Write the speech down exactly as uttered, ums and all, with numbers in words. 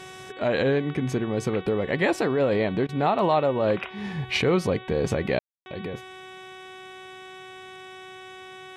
I, I didn't consider myself a throwback. I guess I really am. There's not a lot of like shows like this, I guess. I guess.